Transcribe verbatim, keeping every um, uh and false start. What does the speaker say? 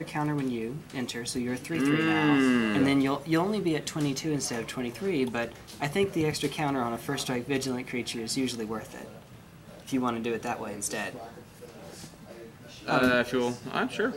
counter when you enter, so you're three three mm. now, and then you'll you'll only be at twenty-two instead of twenty-three. But I think the extra counter on a first strike vigilant creature is usually worth it if you want to do it that way instead. Um, uh, sure, I'm sure.